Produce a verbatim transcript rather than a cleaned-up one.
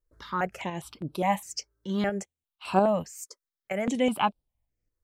podcast guest and host. And in today's episode,